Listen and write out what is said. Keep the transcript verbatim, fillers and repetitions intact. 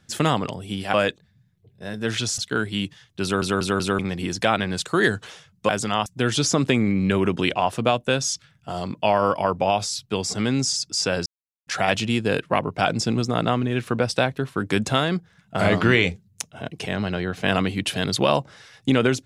It's phenomenal. He, but uh, there's just he deserves, deserves, deserves that he has gotten in his career. But as an off, there's just something notably off about this. Um, our our boss, Bill Simmons, says tragedy that Robert Pattinson was not nominated for Best Actor for Good Time. Um, I agree. Uh, Cam, I know you're a fan. I'm a huge fan as well. You know, there's